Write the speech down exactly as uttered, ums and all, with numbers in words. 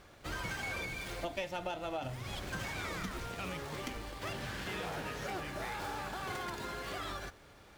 Oke, sabar, sabar.